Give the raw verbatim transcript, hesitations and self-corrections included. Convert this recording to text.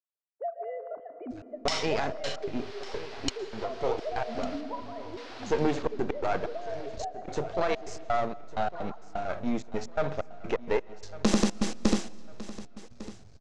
So musical to be like that. To play it um, um, uh, using this template, you get this.